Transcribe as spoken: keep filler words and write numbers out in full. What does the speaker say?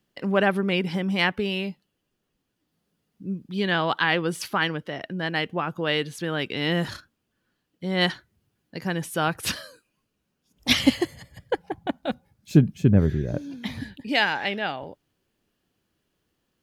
whatever made him happy, you know, I was fine with it. And then I'd walk away and just be like, eh, eh, that kind of sucks. should should never do that. Yeah, I know.